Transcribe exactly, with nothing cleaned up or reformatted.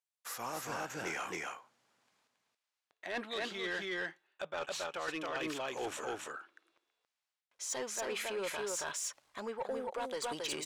Father, Father Leo. Leo. And we'll, and hear, we'll hear about, about starting, starting life, life over. over. So very, so few, very of, few us. of us, and we were all, we were brothers, all brothers we Jews.